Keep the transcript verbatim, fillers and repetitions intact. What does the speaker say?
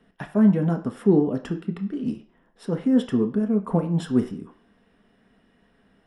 I find you're not the fool I took you to be, so here's to a better acquaintance with you."